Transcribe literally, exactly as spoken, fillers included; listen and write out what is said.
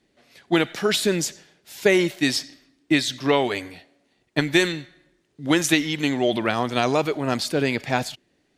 When a person's faith is, is growing, and then Wednesday evening rolled around, and I love it when I'm studying a passage